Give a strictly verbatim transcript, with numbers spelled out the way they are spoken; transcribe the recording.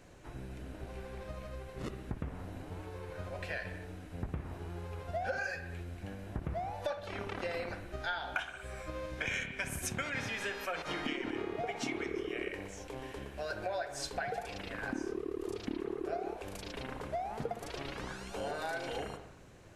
Okay. Fuck you, game. Ow. As soon as you said fuck you, game, it bit you in the ass. Well, it's more like spiked me in the ass. Uh-oh. One.